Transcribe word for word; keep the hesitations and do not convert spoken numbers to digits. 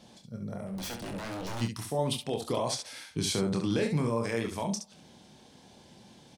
En, uh, we zitten in een Peak Performance podcast. Dus uh, dat leek me wel relevant.